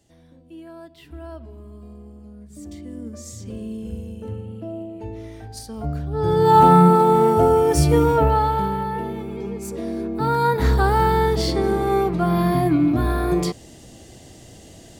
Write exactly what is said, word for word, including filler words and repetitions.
Your troubles to see, so close your eyes on hushed by mountain.